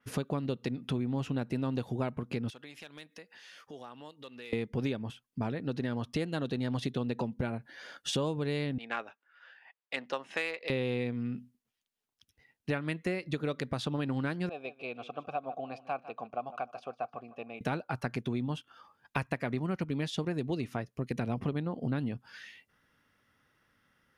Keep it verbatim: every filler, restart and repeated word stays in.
fue cuando ten, tuvimos una tienda donde jugar, porque nosotros inicialmente jugábamos donde podíamos, ¿vale? No teníamos tienda, no teníamos sitio donde comprar sobre ni nada. Entonces, eh, realmente yo creo que pasó más o menos un año desde que nosotros empezamos con un Starter, compramos cartas sueltas por internet y tal, hasta que tuvimos, hasta que abrimos nuestro primer sobre de Buddy Fight, porque tardamos por lo menos un año.